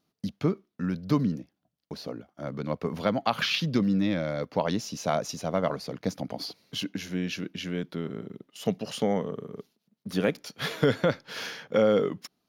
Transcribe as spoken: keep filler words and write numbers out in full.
il peut le dominer au sol. Euh, Benoît peut vraiment archi-dominer euh, Poirier si ça, si ça va vers le sol. Qu'est-ce que t'en penses ? je, je, vais, je, vais, je vais être euh, cent pour cent euh, direct. euh,